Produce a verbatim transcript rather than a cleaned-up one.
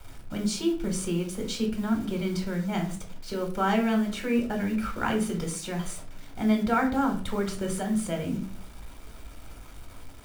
When she perceives that she cannot get into her nest, she will fly around the tree uttering cries of distress, and then dart off towards the sun setting.